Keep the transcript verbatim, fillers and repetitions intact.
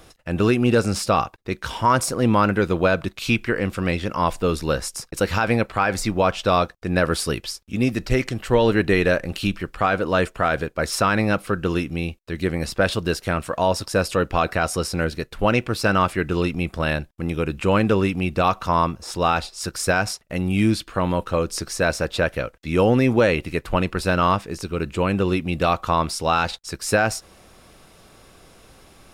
And Delete Me doesn't stop. They constantly monitor the web to keep your information off those lists. It's like having a privacy watchdog that never sleeps. You need to take control of your data and keep your private life private by signing up for Delete Me. They're giving a special discount for all Success Story podcast listeners. Get twenty percent off your Delete Me plan when you go to joindeleteme.com slash success and use promo code success at checkout. The only way to get twenty percent off is to go to joindeleteme.com slash success.